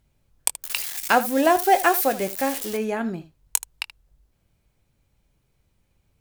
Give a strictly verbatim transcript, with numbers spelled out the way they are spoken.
Avu la ƒe afɔ ɖeka le yame.